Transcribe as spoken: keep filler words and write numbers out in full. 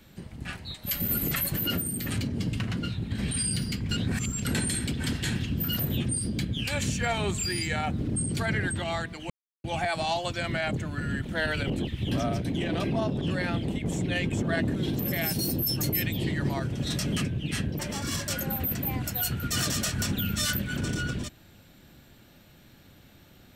This shows the uh, predator guard. The we'll have all of them after we repair them. Uh, again, up off the ground, keep snakes, raccoons, cats from getting to your markers.